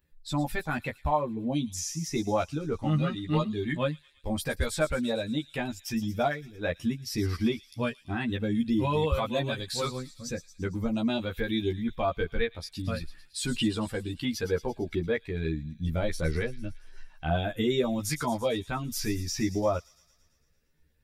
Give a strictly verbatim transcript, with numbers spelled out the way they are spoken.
sont faites en quelque part loin d'ici, ces boîtes-là, là, qu'on mm-hmm, a, les boîtes mm-hmm, de rue. Oui. On s'est aperçu la première année que quand c'est l'hiver, la clé, c'est gelé. Oui. Hein? Il y avait eu des, oh, des problèmes oui, avec oui, ça. Oui, oui, oui. Le gouvernement avait fait rire de lui, pas à peu près, parce que oui. ceux qui les ont fabriqués, ils ne savaient pas qu'au Québec, euh, l'hiver, ça gèle. Euh, et on dit qu'on va étendre ces, ces boîtes.